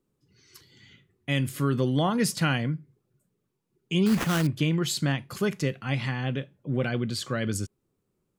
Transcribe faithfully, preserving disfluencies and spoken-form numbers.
And for the longest time, anytime Gamersmack clicked it, I had what I would describe as a